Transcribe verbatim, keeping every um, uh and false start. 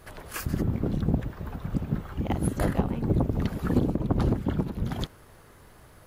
Yeah, it's still going.